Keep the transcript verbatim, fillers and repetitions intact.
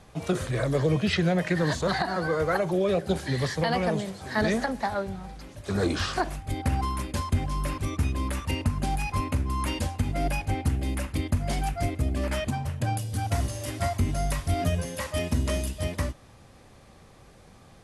طفل يعني ما يقولكيش ان انا كده بصراحه انا جوايا طفل بس انا كمان هنستمتع قوي النهارده. تلاقيش